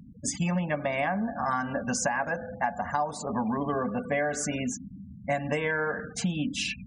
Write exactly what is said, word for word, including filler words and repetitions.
was healing a man on the Sabbath at the house of a ruler of the Pharisees, and there teach